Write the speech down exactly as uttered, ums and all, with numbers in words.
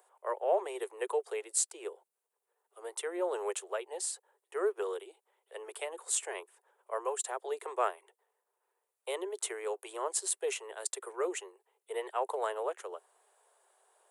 are all made of nickel-plated steel, a material in which lightness, durability, and mechanical strength are most happily combined, and a material beyond suspicion as to corrosion in an alkaline electrolyte.